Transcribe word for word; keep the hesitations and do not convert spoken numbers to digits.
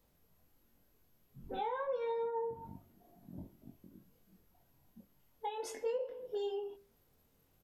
Meow meow. I'm sleepy.